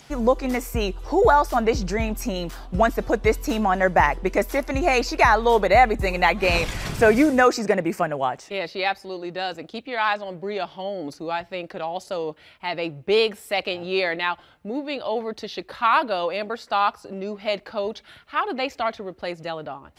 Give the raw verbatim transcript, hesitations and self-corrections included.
looking to see who else on this dream team wants to put this team on their back, because Tiffany Hayes, she got a little bit of everything in that game, so you know she's going to be fun to watch. Yeah, she absolutely does. And keep your eyes on Bria Holmes, who I think could also have a big second year. Now, moving over to Chicago, Amber Stock's new head coach, how did they start to replace Delle Donne?